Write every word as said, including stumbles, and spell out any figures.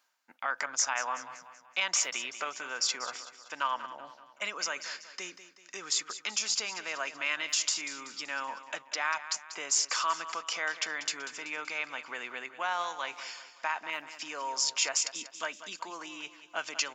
Arkham Asylum and City, both of those two are phenomenal. And it was like, they, it was super interesting, and they like managed to, you know, adapt this comic book character into a video game like really, really well. Like, Batman feels just e- like equally a vigilante